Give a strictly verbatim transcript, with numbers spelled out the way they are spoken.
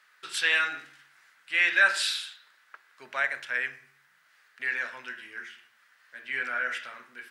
saying, "Gay, let's go back in time nearly a hundred years, and you and I are standing before